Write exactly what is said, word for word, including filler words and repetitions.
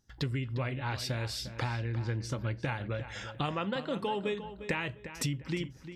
to read write access patterns and stuff like that. But um, I'm not gonna go over it that deeply